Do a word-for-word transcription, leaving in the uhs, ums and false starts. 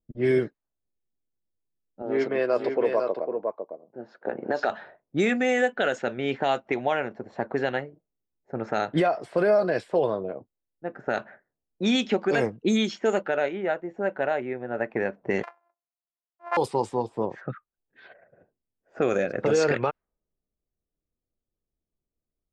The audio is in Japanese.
有有名なところばっかかな。確かに。なんか、有名だからさ、ミーハーって思われるのちょっと尺じゃない？そのさ。いや、それはね、そうなのよ。なんかさ、いい曲だ、うん、いい人だから、いいアーティストだから有名なだけであって。そうそうそうそう。そうだよね。確かに。